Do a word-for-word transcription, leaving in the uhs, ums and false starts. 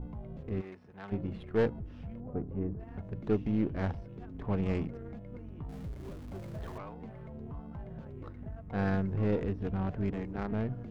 is an L E D strip, which is the W S twenty-eight twelve, and here is an Arduino Nano